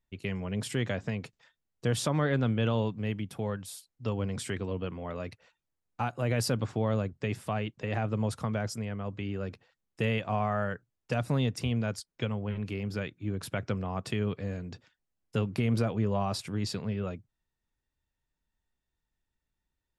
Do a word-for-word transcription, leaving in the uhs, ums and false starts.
game winning streak. I think they're somewhere in the middle, maybe towards the winning streak a little bit more. Like, I, like I said before, like they fight, they have the most comebacks in the M L B. Like they are definitely a team that's going to win games that you expect them not to. And the games that we lost recently, like